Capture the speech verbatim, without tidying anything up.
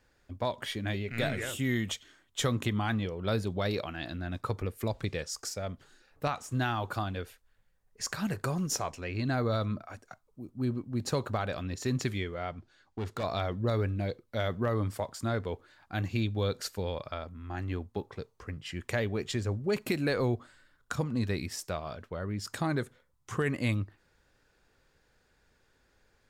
a box. You know, you get mm, a yeah. huge, chunky manual, loads of weight on it, and then a couple of floppy disks. Um, that's now kind of, it's kind of gone, sadly. You know, um, I, we we talk about it on this interview. Um, we've got uh, Rowan no, uh, Rowan Fox Noble, and he works for uh, Manual Booklet Prints U K, which is a wicked little company that he started, where he's kind of printing